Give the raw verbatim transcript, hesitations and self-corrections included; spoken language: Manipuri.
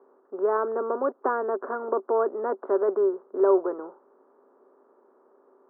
ꯌꯥꯝꯅ ꯃꯃꯨꯠ ꯇꯥꯅ ꯈꯪꯕ ꯄꯣꯠ ꯅꯠꯇ꯭ꯔꯒꯗꯤ ꯂꯧꯒꯅꯨ꯫